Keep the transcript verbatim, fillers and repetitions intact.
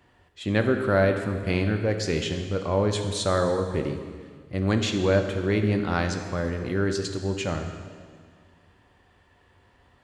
She never cried from pain or vexation, but always from sorrow or pity, and when she wept, her radiant eyes acquired an irresistible charm.